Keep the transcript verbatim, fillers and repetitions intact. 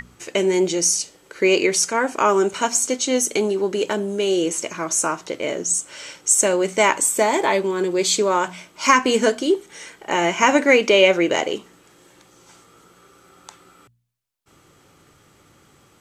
And then just create your scarf all in puff stitches, and you will be amazed at how soft it is. So with that said, I want to wish you all happy hooking. Uh, have a great day, everybody.